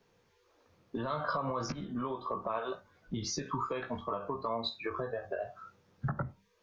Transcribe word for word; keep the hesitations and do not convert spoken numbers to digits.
L'un cramoisi, l'autre pâle, ils s'étouffaient contre la potence du réverbère.